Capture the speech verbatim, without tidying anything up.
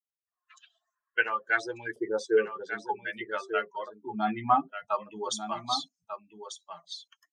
Però el cas de modificació del present conveni caldrà acord unànime amb dues parts.